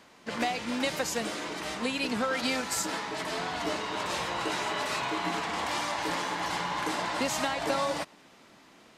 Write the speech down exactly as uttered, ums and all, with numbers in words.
Magnificent, leading her Utes. This night, though,